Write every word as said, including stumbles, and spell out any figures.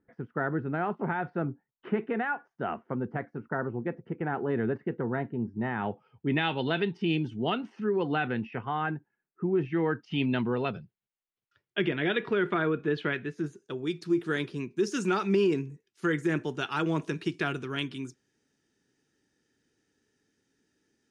subscribers. And I also have some kicking out stuff from the tech subscribers. We'll get to kicking out later. Let's get the rankings now. We now have eleven teams, one through eleven. Shahan, who is your team number eleven? Again, I got to clarify with this, right? This is a week-to-week ranking. This does not mean, for example, that I want them kicked out of the rankings.